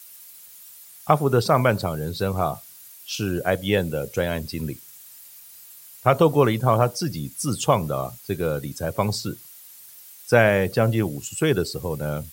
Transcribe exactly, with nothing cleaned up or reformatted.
阿福的上半场人生哈，是 I B M 的专案经理。他透过了一套他自己自创的、啊、这个理财方式，在将近五十岁的时候呢，